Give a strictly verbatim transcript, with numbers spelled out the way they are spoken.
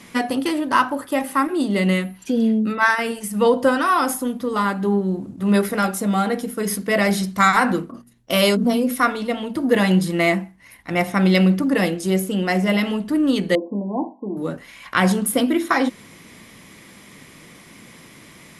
já tem que ajudar porque é família, né? Sim. Mas voltando ao assunto lá do, do meu final de semana, que foi super agitado, é, eu tenho família muito grande, né? A minha família é muito grande, e assim, mas ela é muito unida, que nem a sua. A gente sempre faz